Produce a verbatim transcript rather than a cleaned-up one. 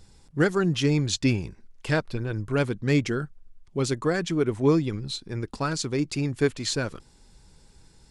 Reverend James Dean, Captain and Brevet Major, was a graduate of Williams in the class of eighteen fifty-seven.